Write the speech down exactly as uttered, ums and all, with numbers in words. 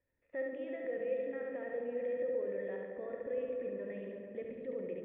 സംഗീത ഗവേഷണ അക്കാദമിയുടേതുപോലുള്ള കോർപ്പറേറ്റ് പിന്തുണയും ലഭിച്ചുകൊണ്ടിരിക്കുന്നു.